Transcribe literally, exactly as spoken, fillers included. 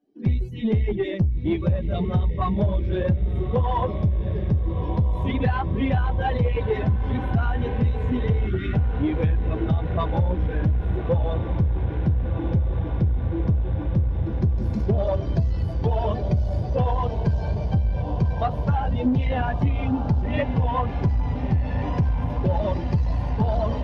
Веселее, и в этом нам поможет спорт. Себя преодолеем, и станет веселее, и в этом нам поможет спорт. Спорт, спорт, спорт. Поставим не один рекорд. Спорт, спорт.